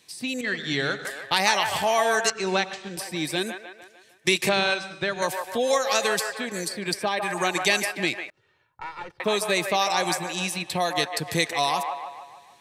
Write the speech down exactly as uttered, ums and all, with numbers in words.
senior year, I had a hard election season because there were four other students who decided to run against me. I suppose they thought I was an easy target to pick off.